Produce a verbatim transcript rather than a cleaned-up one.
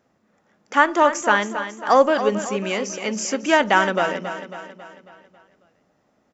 Tan Tock San, Albert Winsemius, and Suppiah Dhanabhalan.